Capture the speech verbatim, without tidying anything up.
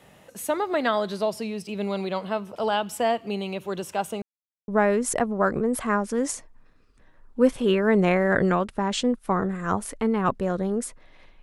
Some of my knowledge is also used even when we don't have a lab set, meaning if we're discussing rows of workmen's houses with here and there an old-fashioned farmhouse and outbuildings,